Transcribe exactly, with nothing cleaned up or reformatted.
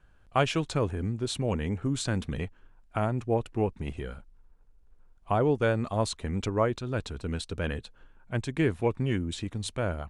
I shall tell him this morning who sent me, and what brought me here. I will then ask him to write a letter to Mister Bennet, and to give what news he can spare.